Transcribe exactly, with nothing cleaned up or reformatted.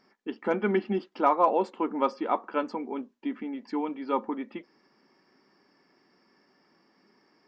Ich könnte mich nicht klarer ausdrücken, was die Abgrenzung und Definition dieser Politik